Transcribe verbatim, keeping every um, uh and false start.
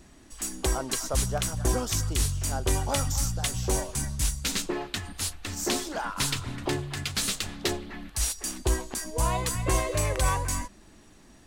on the subject of justice shall burst thy shore. Selah. White belly rock.